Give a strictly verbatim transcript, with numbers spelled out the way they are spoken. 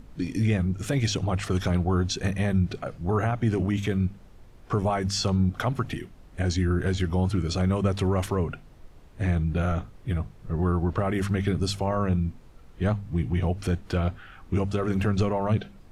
again, thank you so much for the kind words, and, and we're happy that we can provide some comfort to you as you're as you're going through this. I know that's a rough road, and uh, you know, we're we're proud of you for making it this far, and yeah, we we hope that uh, we hope that everything turns out all right.